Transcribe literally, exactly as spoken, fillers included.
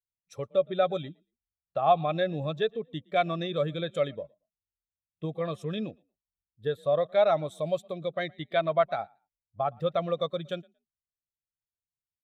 ଛୋଟ ପିଲା ବୋଲି ତା ମାନେ ନୁହଁ ଯେ ତୁ ଟିକା ନ ନେଇ ରହିଗଲେ ଚଳିବ। ତୁ କଣ ଶୁଣିନୁ ଯେ ସରକାର ଆମ ସମସ୍ତଙ୍କ ପାଇଁ ଟିକା ନବାଟା ବାଧ୍ୟତାମୂଳକ କରିଚନ୍ତି?